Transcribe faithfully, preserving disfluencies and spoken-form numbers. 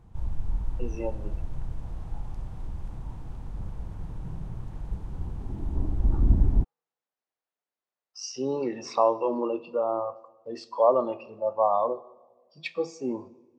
Dizendo. Sim, ele salva o moleque da, da escola, né, que ele dava aula. Que tipo assim,